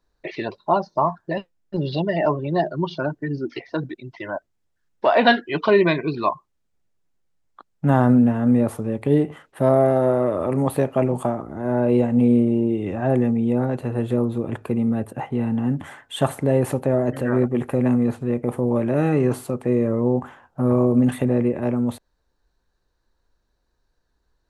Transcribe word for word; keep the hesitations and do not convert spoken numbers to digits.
الاحتياجات الخاصة، لأن الجماعي أو الغناء المشترك يعزز الإحساس بالانتماء، وأيضا يقلل من العزلة. نعم نعم يا صديقي، فالموسيقى لغة آه، يعني عالمية تتجاوز الكلمات أحيانا. الشخص لا يستطيع التعبير نعم. بالكلام يا صديقي، فهو لا يستطيع آه، من خلال آلة موسيقية